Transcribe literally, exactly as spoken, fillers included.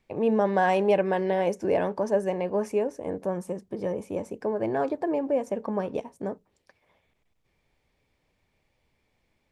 Mi mamá y mi hermana estudiaron cosas de negocios, entonces pues yo decía así como de, no, yo también voy a ser como ellas, ¿no?